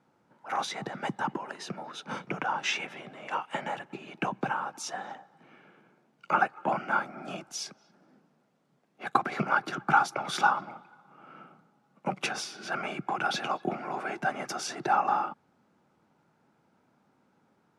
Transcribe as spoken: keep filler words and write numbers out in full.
Rozjede metabolismus, dodá živiny a energii do práce. Ale ona nic. Jako bych mlátil prázdnou slámu. Občas se mi jí podařilo umluvit a něco si dala.